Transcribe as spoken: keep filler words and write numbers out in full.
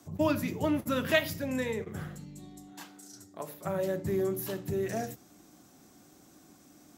obwohl sie unsere Rechte nehmen. Auf A R D und Z D F